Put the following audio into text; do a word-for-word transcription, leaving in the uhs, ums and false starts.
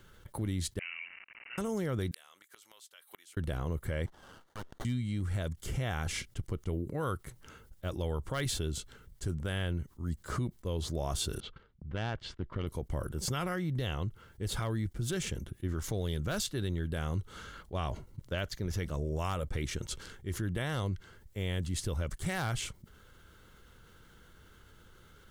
equities down. Not only are they down because most equities are down, okay, but do you have cash to put to work at lower prices to then recoup those losses? That's the critical part. It's not are you down, it's how are you positioned. If you're fully invested and you're down, wow, that's going to take a lot of patience. If you're down and you still have cash,